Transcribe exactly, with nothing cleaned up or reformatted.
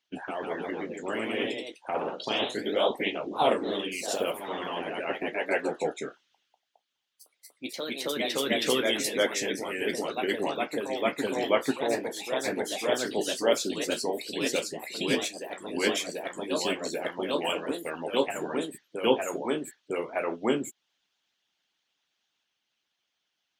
and how they're doing drainage, how the plants are developing, a lot of really neat stuff going on in agriculture. Utility, utility, utility, utility inspection is one big one, because electrical, electrical and the stressful stresses result in excessive which, which is exactly what with thermal cameras. Built at a wind, so at a wind